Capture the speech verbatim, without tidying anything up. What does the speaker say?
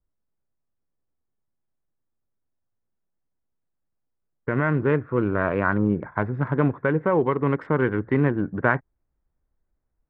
تمام زي الفل، يعني حاسسها حاجة مختلفة وبرضه نكسر الروتين ال- بتاع